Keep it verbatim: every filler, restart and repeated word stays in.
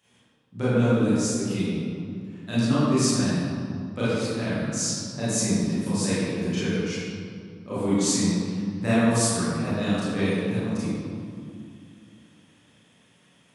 But no less the king, and not this man, but his parents, had sinned in forsaking the church, of which sin their offspring had now to bear the penalty.